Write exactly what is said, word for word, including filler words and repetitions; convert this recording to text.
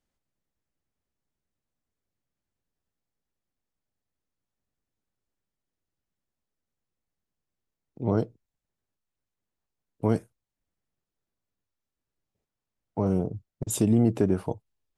Ouais, ouais, ouais. C'est limité des fois.